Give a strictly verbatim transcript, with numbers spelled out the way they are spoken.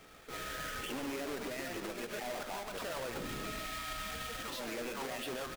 Some of the other branches of this helicopter. Some of the other branches of